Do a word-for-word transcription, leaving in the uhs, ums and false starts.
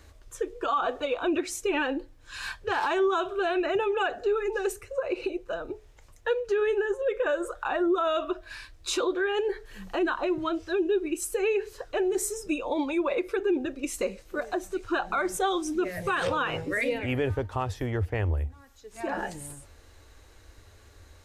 To God, they understand that I love them, and I'm not doing this because I hate them. I'm doing this because I love children and I want them to be safe, and this is the only way for them to be safe, for us to put ourselves in the yes. front lines. Even if it costs you your family. Yes.